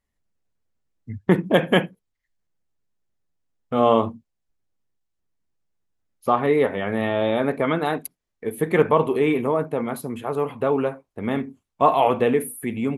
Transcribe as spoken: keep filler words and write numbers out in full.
اه صحيح. يعني انا كمان قاعد- فكره برضو ايه اللي هو انت مثلا مش عايز اروح دوله، تمام، اقعد الف في اليوم